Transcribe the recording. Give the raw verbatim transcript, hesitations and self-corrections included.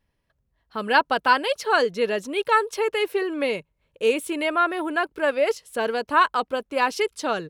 हमरा पता नहि छल जे रजनीकान्त छथि एहि फिल्ममे। एहि सिनेमामे हुनक प्रवेश सर्वथा अप्रत्याशित छल।